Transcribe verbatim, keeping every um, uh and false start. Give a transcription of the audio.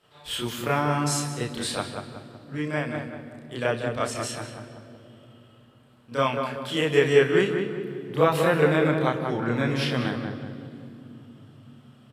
souffrance et tout ça. Lui-même, il a dû passer ça. Donc, qui est derrière lui doit faire le même parcours, le même chemin.